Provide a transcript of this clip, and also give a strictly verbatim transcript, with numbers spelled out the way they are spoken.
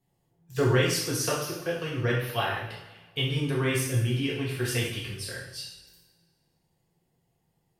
The race was subsequently red flagged, ending the race immediately for safety concerns.